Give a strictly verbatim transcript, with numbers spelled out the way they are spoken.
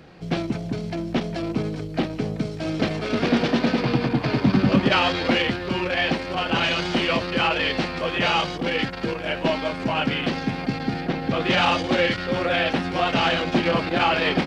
Diabły, które składają ci ofiary, to diabły, które mogą sławić. To diabły, które składają ci ofiary.